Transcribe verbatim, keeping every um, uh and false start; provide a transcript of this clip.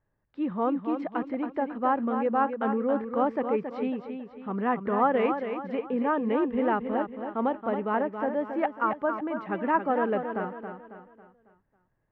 की हम किछ अतिरिक्त अखबार मंगेबाक अनुरोध क सकैत छी? हमरा डर अछि जे एना नहि भेला पर हमर परिवारक सदस्य आपस में झगड़ा करऽ लगता।